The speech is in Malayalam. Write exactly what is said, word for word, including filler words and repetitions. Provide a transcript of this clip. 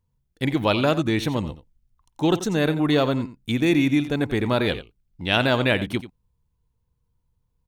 എനിക്ക് വല്ലാതെ ദേഷ്യം വന്നു. കുറച്ച് നേരം കൂടി അവൻ ഇതേ രീതിയിൽ തന്നെ പെരുമാറിയാൽ ഞാൻ അവനെ അടിക്കും.